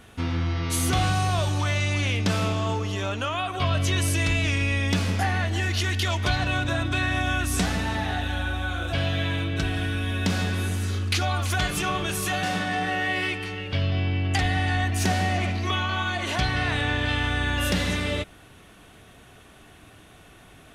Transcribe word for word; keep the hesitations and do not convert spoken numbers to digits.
So we know you're not what you seem, and you could go better than this. Better than this. Confess your mistake and take my hand.